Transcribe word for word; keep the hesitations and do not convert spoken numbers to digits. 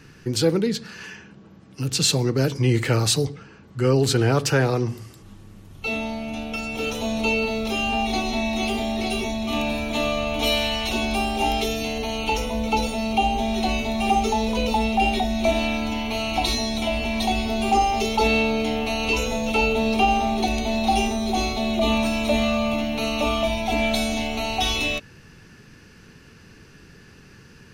In the seventies, and it's a song about Newcastle, girls in our town.